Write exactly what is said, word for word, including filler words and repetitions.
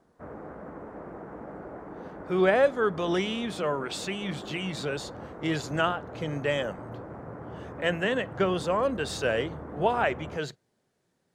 Whoever believes or receives Jesus is not condemned. And then it goes on to say, why? Because